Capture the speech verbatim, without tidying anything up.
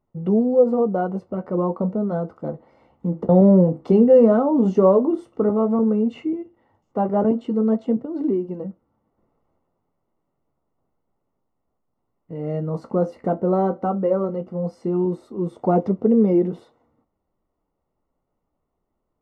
duas rodadas para acabar o campeonato, cara. Então, quem ganhar os jogos provavelmente tá garantido na Champions League, né? É, não se classificar pela tabela, né? Que vão ser os, os quatro primeiros.